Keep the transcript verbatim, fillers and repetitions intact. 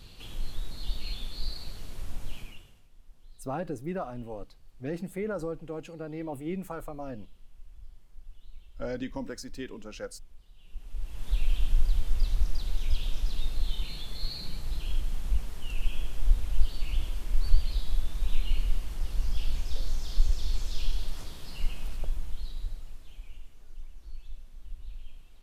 Zweites, wieder ein Wort. Welchen Fehler sollten deutsche Unternehmen auf jeden Fall vermeiden? Äh, die Komplexität unterschätzen.